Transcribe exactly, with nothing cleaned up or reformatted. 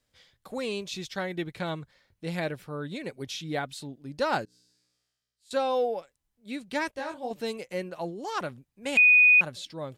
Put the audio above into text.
Queen, she's trying to become the head of her unit, which she absolutely does. So you've got that whole thing, and a lot of, man, a lot of strong